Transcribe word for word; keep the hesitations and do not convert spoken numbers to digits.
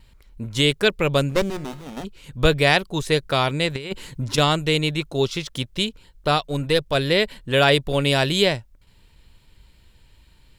जेकर प्रबंधन ने मिगी बगैर कुसै कारणै दे जान देने दी कोशश कीती तां उं'दे पल्लै लड़ाई पौने आह्‌ली ऐ।